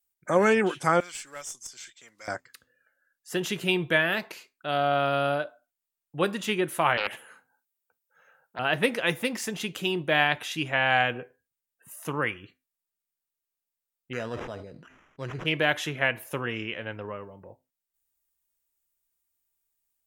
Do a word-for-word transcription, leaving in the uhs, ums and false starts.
How many times has she wrestled since she came back? Since she came back, uh, when did she get fired? Uh, I think I think since she came back, she had three. Yeah, it looks like it. When she came back, she had three, and then the Royal Rumble.